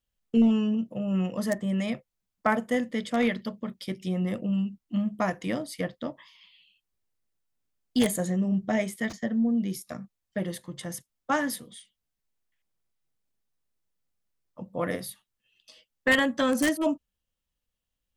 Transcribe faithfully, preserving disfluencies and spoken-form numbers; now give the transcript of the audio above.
un, un- o sea, tiene parte del techo abierto porque tiene un, un patio, ¿cierto? Y estás en un país tercermundista, pero escuchas pasos, o por eso. Pero entonces, un-